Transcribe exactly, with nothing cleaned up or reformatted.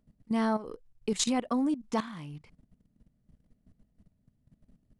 Now, if she had only died...